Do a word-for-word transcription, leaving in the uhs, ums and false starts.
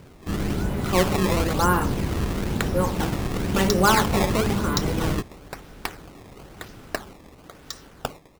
เขาทำอะไรบ้างเนาะหมายถึงว่าเขาต้องหาอะไรมา